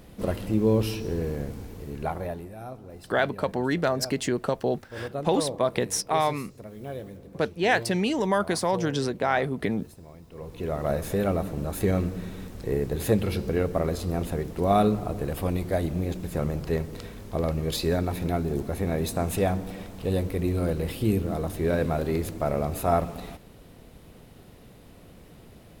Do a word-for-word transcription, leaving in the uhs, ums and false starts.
Grab a couple rebounds, get you a couple post buckets. Um, but yeah, to me, LaMarcus Aldridge is a guy who can... Eh, del Centro Superior para la Enseñanza Virtual, a Telefónica y muy especialmente a la Universidad Nacional de Educación a Distancia, que hayan querido elegir a la ciudad de Madrid para lanzar